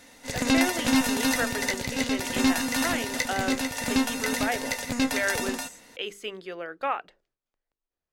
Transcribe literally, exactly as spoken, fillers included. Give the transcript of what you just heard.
a fairly unique representation in that time of the Hebrew Bible, where it was a singular God.